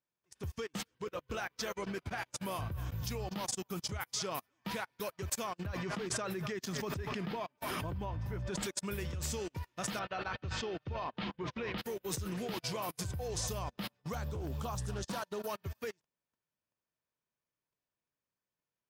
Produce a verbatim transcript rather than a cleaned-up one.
The face with a black Jeremy Paxman, jaw muscle contraction. Cat got your tongue, now you face allegations for taking buck. Among fifty-six million souls, I stand out like a soul pop with flamethrowers and war drums. It's awesome. Raggle, casting a shadow on the face.